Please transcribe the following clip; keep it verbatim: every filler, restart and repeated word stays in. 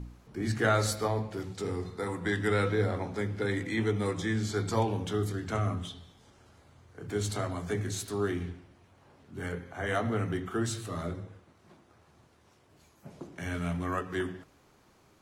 These guys thought that uh, that would be a good idea. I don't think they, even though Jesus had told them two or three times, at this time, I think it's three, that, hey, I'm going to be crucified and I'm going to be